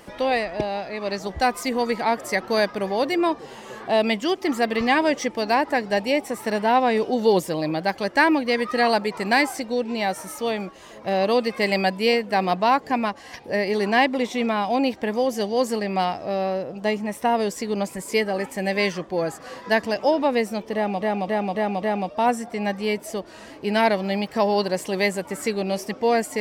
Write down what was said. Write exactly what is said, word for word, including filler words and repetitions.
To je evo, rezultat svih ovih akcija koje provodimo. Međutim, zabrinjavajući podatak da djeca stradavaju u vozilima. Dakle, tamo gdje bi trebala biti najsigurnija sa svojim roditeljima, djedama, bakama ili najbližima, oni ih prevoze u vozilima da ih ne stavaju u sigurnosne sjedalice, ne vežu pojas. Dakle, obavezno trebamo, trebamo, trebamo, trebamo, trebamo paziti na djecu i naravno i mi kao odrasli vezati sigurnosni pojas.